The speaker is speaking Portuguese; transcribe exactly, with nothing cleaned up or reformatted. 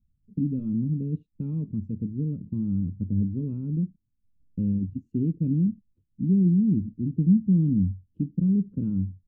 sofrida lá no Nordeste e tal, com a, seca desola, com a, com a terra desolada, é, de seca, né? E aí ele teve um plano que, para lucrar